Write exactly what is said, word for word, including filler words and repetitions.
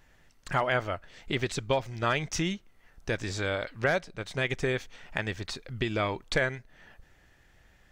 However, if it's above ninety, that is uh, red, that's negative, and if it's below ten,